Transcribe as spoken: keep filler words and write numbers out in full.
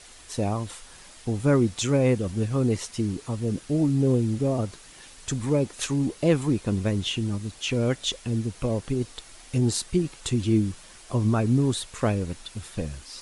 self, or very dread of the honesty of an all-knowing God, to break through every convention of the church and the pulpit and speak to you of my most private affairs.